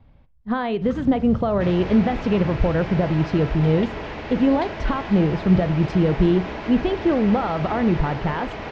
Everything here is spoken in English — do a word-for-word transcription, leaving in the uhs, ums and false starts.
Hi, this is Megan Cloherty, investigative reporter for W T O P News. If you like top news from W T O P, we think you'll love our new podcast,